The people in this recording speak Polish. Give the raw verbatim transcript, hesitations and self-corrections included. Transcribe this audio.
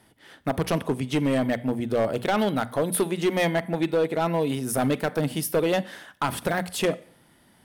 Na początku widzimy ją, jak mówi do ekranu, na końcu widzimy ją, jak mówi do ekranu i zamyka tę historię, a w trakcie